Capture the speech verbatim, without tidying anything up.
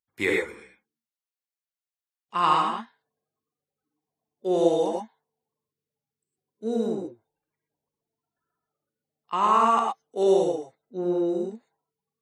Первое. А, О, У. А, О, У.